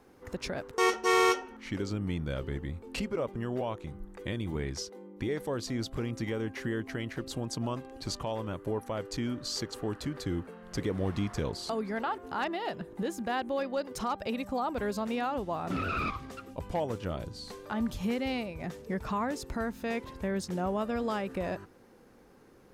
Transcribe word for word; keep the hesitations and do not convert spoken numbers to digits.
the trip. She doesn't mean that, baby. Keep it up and you're walking. Anyways, the A F R C is putting together Trier train trips once a month. Just call them at four five two, six four two two to get more details. Oh, you're not? I'm in. This bad boy wouldn't top eighty kilometers on the Autobahn. Apologize. I'm kidding. Your car is perfect. There is no other like it.